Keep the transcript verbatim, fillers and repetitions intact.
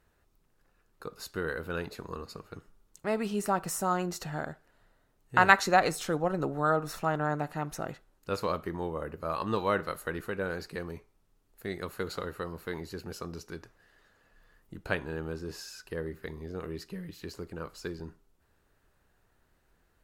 got the spirit of an ancient one or something. Maybe he's like assigned to her. Yeah. And actually that is true. What in the world was flying around that campsite? That's what I'd be more worried about. I'm not worried about Freddy. Freddy don't scare me. I think I'll feel sorry for him. I think he's just misunderstood. You're painting him as this scary thing. He's not really scary. He's just looking out for Susan.